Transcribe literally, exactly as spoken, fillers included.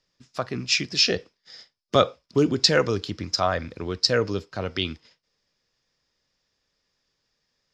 fucking shoot the shit. But we're, we're terrible at keeping time, and we're terrible at kind of being